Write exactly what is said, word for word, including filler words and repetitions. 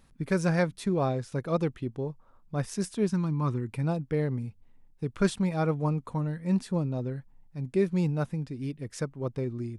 Because I have two eyes, like other people, my sisters and my mother cannot bear me. They push me out of one corner into another and give me nothing to eat except what they leave.